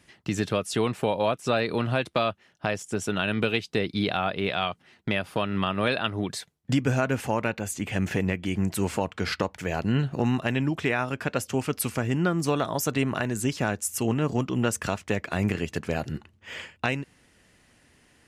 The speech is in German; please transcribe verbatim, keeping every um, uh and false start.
Die Situation vor Ort sei unhaltbar, heißt es in einem Bericht der I A E A. Mehr von Manuel Anhut. Die Behörde fordert, dass die Kämpfe in der Gegend sofort gestoppt werden. Um eine nukleare Katastrophe zu verhindern, solle außerdem eine Sicherheitszone rund um das Kraftwerk eingerichtet werden. Ein